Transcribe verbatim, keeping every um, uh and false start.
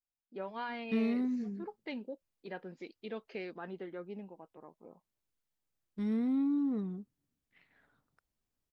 영화에 음, 수록된 곡이라든지 이렇게 많이들 여기는 것 같더라고요. 음.